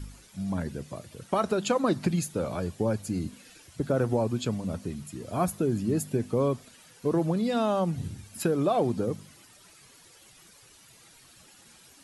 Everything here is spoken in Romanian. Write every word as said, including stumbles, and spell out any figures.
mai departe. Partea cea mai tristă a ecuației pe care vă aducem în atenție astăzi este că România se laudă